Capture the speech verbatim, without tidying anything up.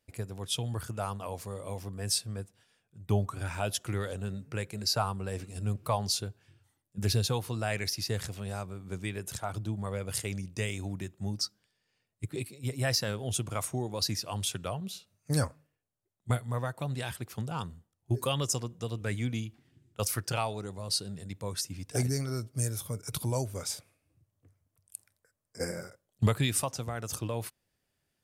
Er wordt somber gedaan over, over mensen met donkere huidskleur en hun plek in de samenleving en hun kansen. Er zijn zoveel leiders die zeggen van ja, we, we willen het graag doen, maar we hebben geen idee hoe dit moet. Ik, ik, jij zei, onze bravoure was iets Amsterdams. Ja. Maar, maar waar kwam die eigenlijk vandaan? Hoe kan het dat het, dat het bij jullie dat vertrouwen er was en, en die positiviteit? Ik denk dat het meer het, het geloof was. Uh, maar kun je vatten waar dat geloof